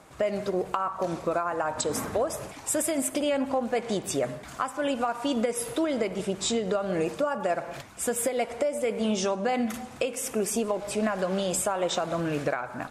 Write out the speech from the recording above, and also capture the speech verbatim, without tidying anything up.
pentru a concura la acest post, să se înscrie în competiție. Astfel îi va fi destul de dificil domnului Toader să selecteze din jobeni exclusiv opțiunea domniei sale și a domnului Dragnea.